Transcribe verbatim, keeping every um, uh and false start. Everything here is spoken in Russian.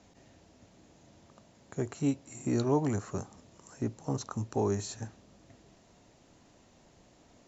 какие иероглифы на японском поясе